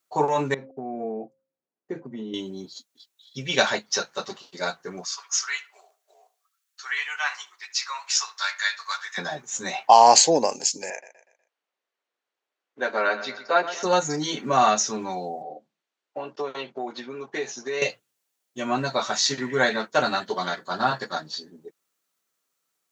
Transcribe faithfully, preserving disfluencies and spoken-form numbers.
転んでこう、手首にひひびが入っちゃった時があって、もう そ, それ以降こう、トレイルランニングで時間を競う大会とか出てないですね。ああ、そうなんですね。だから時間競わずに、まあその、本当にこう自分のペースで山の中走るぐらいだったらなんとかなるかなって感じで。